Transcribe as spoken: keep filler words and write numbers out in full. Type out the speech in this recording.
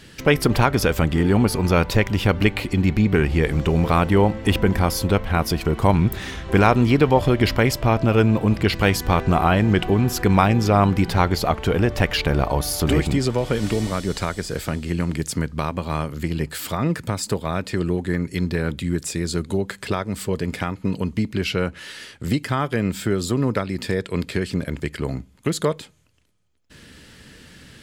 Gespräch zum Tagesevangelium ist unser täglicher Blick in die Bibel hier im Domradio. Ich bin Carsten Döpp, herzlich willkommen. Wir laden jede Woche Gesprächspartnerinnen und Gesprächspartner ein, mit uns gemeinsam die tagesaktuelle Textstelle auszulegen. Durch diese Woche im Domradio Tagesevangelium geht's mit Barbara Welig-Frank, Pastoraltheologin in der Diözese Gurk-Klagenfurt in Kärnten und biblische Vikarin für Synodalität und Kirchenentwicklung. Grüß Gott.